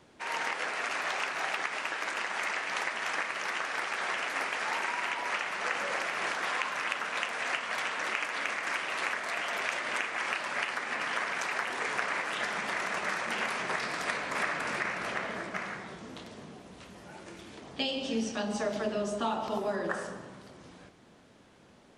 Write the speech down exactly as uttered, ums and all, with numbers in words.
Thank you, Spencer, for those thoughtful words.